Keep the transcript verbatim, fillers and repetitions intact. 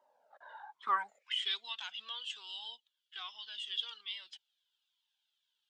就是学过打乒乓球，然后在学校里面有